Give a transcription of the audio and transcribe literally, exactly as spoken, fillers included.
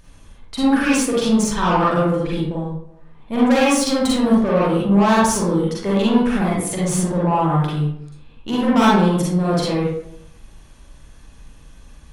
to increase the king's power over the people, and raised him to an authority more absolute than any prince in a simple monarchy, even by means of military